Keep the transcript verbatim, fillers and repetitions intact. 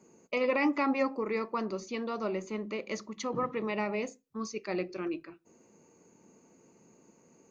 El gran cambio ocurrió cuando siendo adolescente escuchó por primera vez música electrónica.